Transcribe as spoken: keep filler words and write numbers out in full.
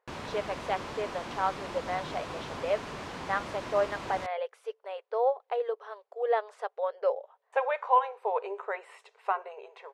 Chief Executive ng Childhood Dementia Initiative, na ang sektor ng pananaliksik na ito ay lubhang kulang sa pondo. So we're calling for increased funding into